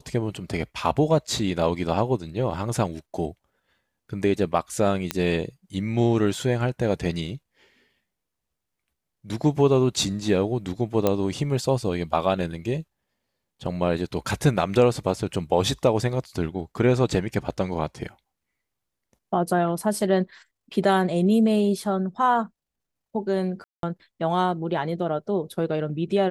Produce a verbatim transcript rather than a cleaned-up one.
어떻게 보면 좀 되게 바보같이 나오기도 하거든요. 항상 웃고. 근데 이제 막상 이제 임무를 수행할 때가 되니 누구보다도 진지하고 누구보다도 힘을 써서 이게 막아내는 게 정말 이제 또 같은 남자로서 봤을 때 좀 멋있다고 생각도 들고 그래서 재밌게 봤던 것 같아요. 맞아요. 사실은 비단 애니메이션화 혹은 그런 영화물이 아니더라도 저희가 이런 미디어를